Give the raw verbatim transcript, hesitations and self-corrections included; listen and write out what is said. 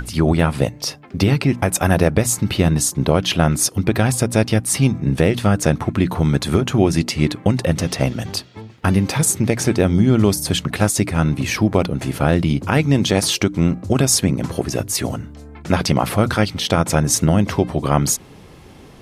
Joja Wendt. Der gilt als einer der besten Pianisten Deutschlands und begeistert seit Jahrzehnten weltweit sein Publikum mit Virtuosität und Entertainment. An den Tasten wechselt er mühelos zwischen Klassikern wie Schubert und Vivaldi, eigenen Jazzstücken oder Swing-Improvisationen. Nach dem erfolgreichen Start seines neuen Tourprogramms